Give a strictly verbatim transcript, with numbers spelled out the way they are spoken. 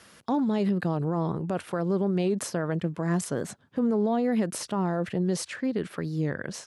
All might have gone wrong but for a little maidservant of Brass's, whom the lawyer had starved and mistreated for years.